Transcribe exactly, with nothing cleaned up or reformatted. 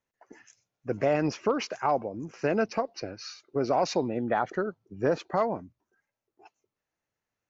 The band's first album, Thanatopsis, was also named after this poem.